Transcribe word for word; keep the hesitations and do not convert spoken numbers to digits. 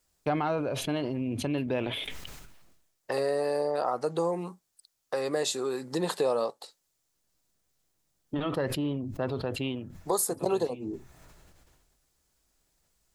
كم عدد أسنان الإنسان البالغ؟ آه عددهم. آه ماشي، اديني اختيارات. اثنين وثلاثين، ثلاثة وثلاثين، بص ستة وثلاثين. اتنين وتلاتين.